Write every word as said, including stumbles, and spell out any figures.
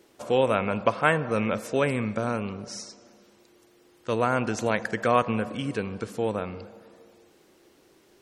before them, and behind them a flame burns. The land is like the Garden of Eden before them.